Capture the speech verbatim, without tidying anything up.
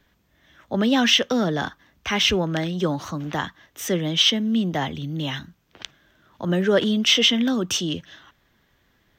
我们要是饿了，他是我们永恒的赐人生命的灵粮。我们若因赤身肉体